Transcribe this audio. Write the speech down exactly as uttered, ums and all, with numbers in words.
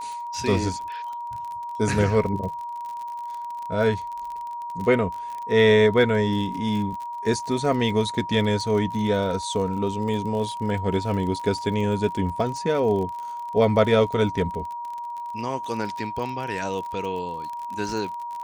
Sí. Entonces, es mejor no. Ay, bueno, eh, bueno, y, y estos amigos que tienes hoy día son los mismos mejores amigos que has tenido desde tu infancia o, o han variado con el tiempo. No, con el tiempo han variado, pero desde